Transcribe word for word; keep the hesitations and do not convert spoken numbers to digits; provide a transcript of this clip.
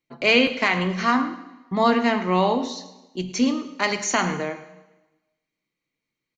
Air Cunningham, Morgan Rose y Tim Alexander.